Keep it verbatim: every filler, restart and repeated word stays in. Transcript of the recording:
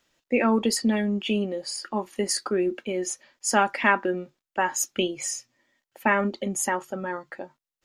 The oldest known genus of this group is "Sarcabum bass bies", found in South America.